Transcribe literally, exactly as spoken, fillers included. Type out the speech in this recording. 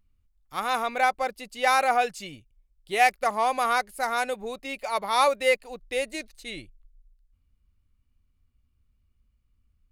अहाँ हमरा पर चिचिया रहल छी किएक तँ हम अहाँक सहानुभूतिक अभाव देखि उत्तेजित छी।